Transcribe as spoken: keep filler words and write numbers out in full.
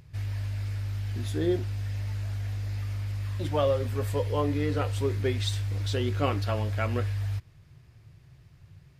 You see him? He's well over a foot long. He is an absolute beast. Like I say, you can't tell on camera.